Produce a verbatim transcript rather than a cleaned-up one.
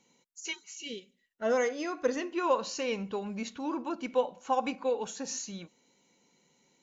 Sì, sì. Allora, io per esempio sento un disturbo tipo fobico ossessivo.